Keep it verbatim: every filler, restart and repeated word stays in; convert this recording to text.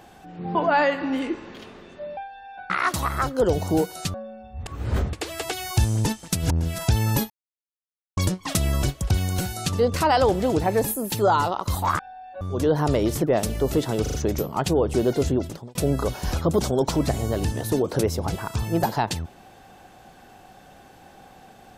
我爱你。啊夸各种哭。因为他来了我们这个舞台这四次啊，哗。 我觉得他每一次表演都非常有水准，而且我觉得都是有不同的风格和不同的哭展现在里面，所以我特别喜欢他。你咋看？